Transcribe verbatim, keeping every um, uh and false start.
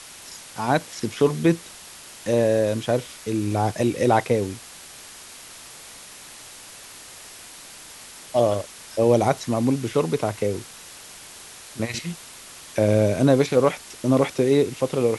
عدس بشوربة، آه مش عارف الع... ال- العكاوي. اه، هو العدس معمول بشوربة عكاوي. ماشي. آه انا يا باشا رحت انا رحت ايه الفترة اللي